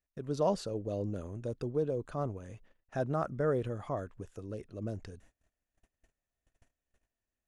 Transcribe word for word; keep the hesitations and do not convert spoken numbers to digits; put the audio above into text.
It was also well known that the widow Conway had not buried her heart with the late lamented.